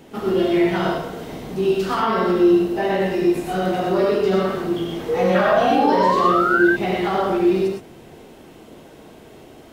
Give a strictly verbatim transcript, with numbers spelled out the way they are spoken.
including your health, the commonly benefits of avoiding junk food, and how English junk food can help reduce